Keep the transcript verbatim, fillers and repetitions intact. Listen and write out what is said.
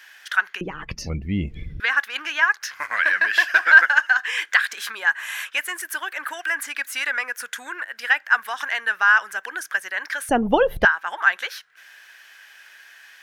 Strand gejagt. Und wie? Wer hat wen gejagt? Er mich. Dachte ich mir. Jetzt sind Sie zurück in Koblenz, hier gibt's jede Menge zu tun. Direkt am Wochenende war unser Bundespräsident Christian Wulff da. Warum eigentlich?